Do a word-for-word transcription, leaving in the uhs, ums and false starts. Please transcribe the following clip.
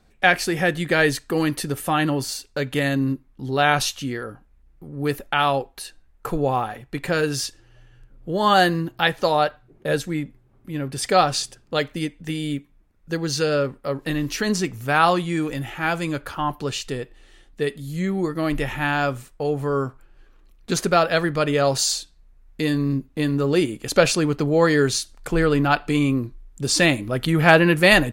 actually had you guys going to the finals again last year without Kawhi, because one, I thought, as we, you know, discussed, like the, the, there was a, a an intrinsic value in having accomplished it that you were going to have over just about everybody else in, in the league, especially with the Warriors clearly not being the same. Like, you had an advantage.